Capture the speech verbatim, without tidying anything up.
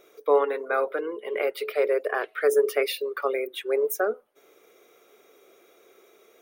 Born in Melbourne and educated at Presentation College, Windsor.